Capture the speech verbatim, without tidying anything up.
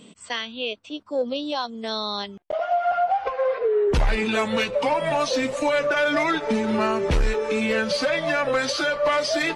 สาเหตุที่กูไม่ยอมนอน Báilame como si fuera la última vez y enséñame ese pasito